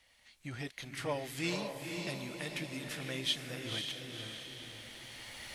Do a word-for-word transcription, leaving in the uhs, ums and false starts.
You hit Control V and you enter the information that you had